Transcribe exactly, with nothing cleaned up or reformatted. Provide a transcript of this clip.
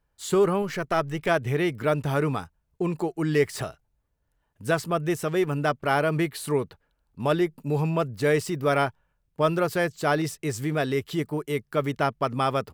सोह्रौँ शताब्दीका धेरै ग्रन्थहरूमा उनको उल्लेख छ, जसमध्ये सबैभन्दा प्रारम्भिक स्रोत मलिक मुहम्मद जयसीद्वारा पन्ध्र सय चालिस इस्वीमा लेखिएको एक कविता पद्मावत